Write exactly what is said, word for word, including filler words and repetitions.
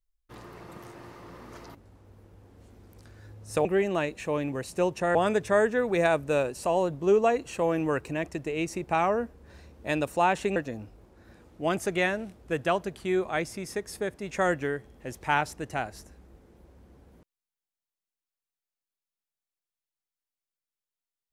So green light showing we're still charged. On the charger, we have the solid blue light showing we're connected to A C power, and the flashing charging. Once again, the Delta Q I C six fifty charger has passed the test.